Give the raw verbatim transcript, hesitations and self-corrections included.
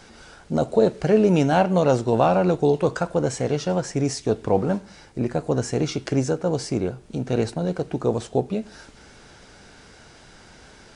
na koje preliminarno razgovarale okolo тоа како да се решава сирискиот проблем или како да се реши кризата во Сирија. Интересно е дека тука во Скопје